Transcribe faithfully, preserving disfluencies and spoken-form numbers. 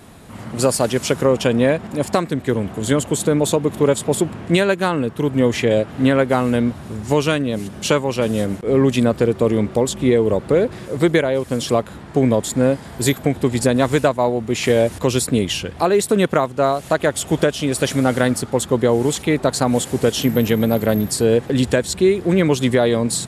w zasadzie przekroczenie w tamtym kierunku. W związku z tym osoby, które w sposób nielegalny trudnią się nielegalnym wożeniem, przewożeniem ludzi na terytorium Polski i Europy, wybierają ten szlak północny, z ich punktu widzenia wydawałoby się korzystniejszy. Ale jest to nieprawda. Tak jak skuteczni jesteśmy na granicy polsko-białoruskiej, tak samo skuteczni będziemy na granicy litewskiej, uniemożliwiając